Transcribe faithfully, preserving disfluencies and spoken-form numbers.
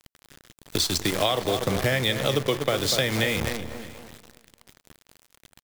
This is the audible companion of the book by the same name.